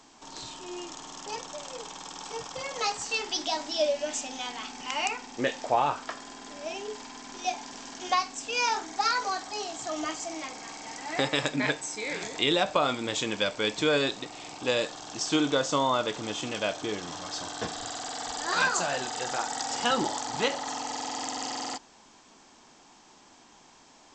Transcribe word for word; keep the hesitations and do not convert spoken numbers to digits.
Je peux Mathieu regarder le machin. Mais quoi? Le, Mathieu va montrer son machine à vapeur. Mathieu? Il n'a pas une machine à vapeur. Tu as le, le seul garçon avec une machine à vapeur, le garçon. Oh. Ah, ça, elle va tellement vite.